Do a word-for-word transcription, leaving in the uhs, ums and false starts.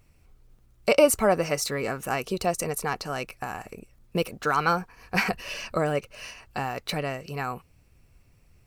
It is part of the history of the I Q test, and it's not to like uh, make a drama or like uh, try to, you know,